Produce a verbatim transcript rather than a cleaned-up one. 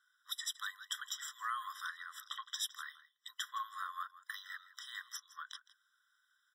It's displaying the twenty-four hour value of the clock display in twelve hour A M P M format.